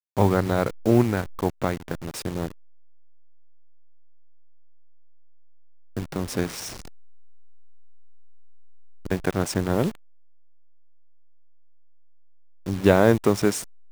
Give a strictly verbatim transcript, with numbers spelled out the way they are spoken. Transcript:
o ganar una copa internacional. Entonces, la internacional, ya entonces